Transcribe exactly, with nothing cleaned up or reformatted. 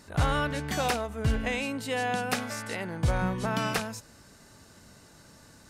Undercover angel standing by my side.